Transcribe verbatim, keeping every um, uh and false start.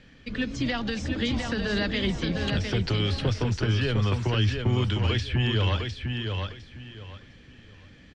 Avec le petit verre de spritz de l'apéritif. Cette soixante-seizième Foire Expo de Bressuire.